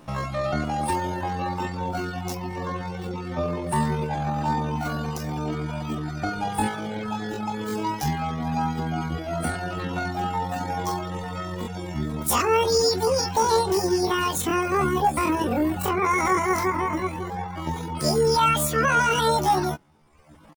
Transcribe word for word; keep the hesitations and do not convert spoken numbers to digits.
চারিদিকে নিরাশার বালুচর, কি আশায় রে